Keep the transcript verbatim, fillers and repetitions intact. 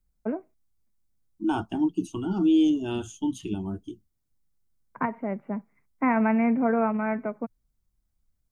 বলো। না, তেমন কিছু না, আমি আহ, শুনছিলাম আর কি। আচ্ছা আচ্ছা। হ্যাঁ মানে ধরো আমার তখন